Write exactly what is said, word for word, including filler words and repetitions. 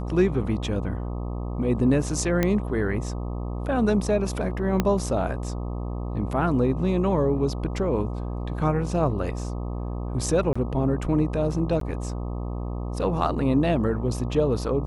leave of each other, made the necessary inquiries, found them satisfactory on both sides, and finally Leonora was betrothed to Carrizales, who settled upon her twenty thousand ducats. So hotly enamored was the jealous old